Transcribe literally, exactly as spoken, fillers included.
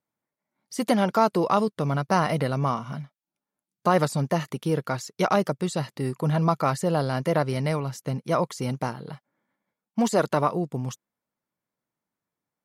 Sitten hän kaatuu avuttomana pää edellä maahan. Taivas on tähtikirkas ja aika pysähtyy, kun hän makaa selällään terävien neulasten ja oksien päällä. Musertava uupumus